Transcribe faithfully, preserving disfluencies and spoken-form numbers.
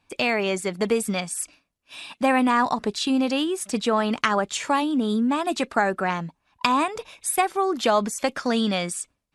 areas of the business. There are now opportunities to join our trainee manager program and several jobs for cleaners.